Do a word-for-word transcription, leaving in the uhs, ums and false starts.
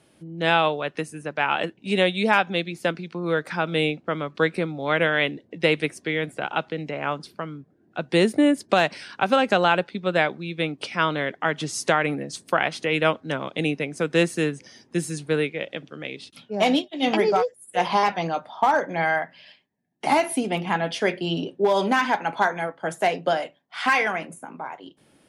know what this is about. You know, you have maybe some people who are coming from a brick and mortar and they've experienced the up and downs from a business, but I feel like a lot of people that we've encountered are just starting this fresh. They don't know anything. So this is, this is really good information. Yeah. And even in and regards to having a partner, that's even kind of tricky. Well, not having a partner per se, but hiring somebody.